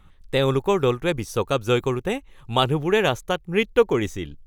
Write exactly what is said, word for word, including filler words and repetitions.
তেওঁলোকৰ দলটোৱে বিশ্বকাপ জয় কৰোঁতে মানুহবোৰে ৰাস্তাত নৃত্য কৰিছিল।